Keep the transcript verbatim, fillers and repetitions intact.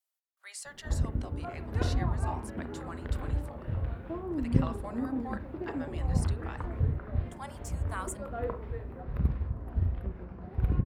Researchers hope they'll be able to share results by twenty twenty-four. For the California Report, I'm Amanda Stupai. twenty-two thousand